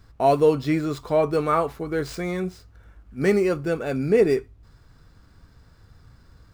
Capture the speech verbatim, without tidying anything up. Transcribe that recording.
Although Jesus called them out for their sins, many of them admitted